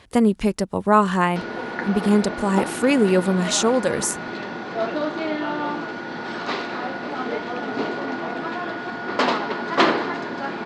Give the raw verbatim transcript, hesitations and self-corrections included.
Then he picked up a rawhide and began to ply it freely over my shoulders.